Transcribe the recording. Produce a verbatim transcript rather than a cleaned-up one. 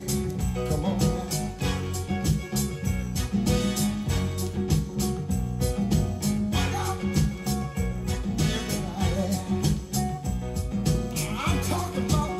Come on. I'm talking about